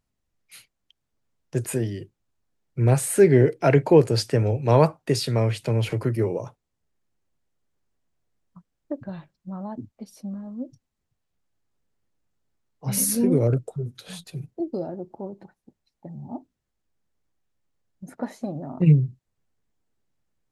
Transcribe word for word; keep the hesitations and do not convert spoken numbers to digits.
で、次。まっすぐ歩こうとしても回ってしまう人の職業は？すぐ回ってしまう。まっすぐ歩こうとしても。すぐ歩こうとしても難しいな。うん。